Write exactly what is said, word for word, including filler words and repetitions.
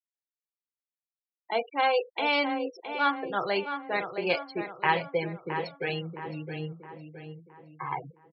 Okay, and okay, last but not least, don't forget to add them to the screen using add.